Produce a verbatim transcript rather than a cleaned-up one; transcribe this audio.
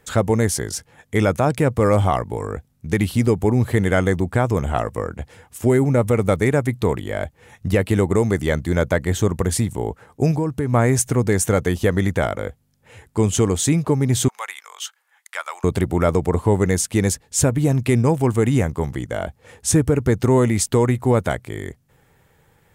Japoneses, el ataque a Pearl Harbor, dirigido por un general educado en Harvard, fue una verdadera victoria, ya que logró mediante un ataque sorpresivo un golpe maestro de estrategia militar. Con solo cinco minisubmarinos, cada uno tripulado por jóvenes quienes sabían que no volverían con vida, se perpetró el histórico ataque.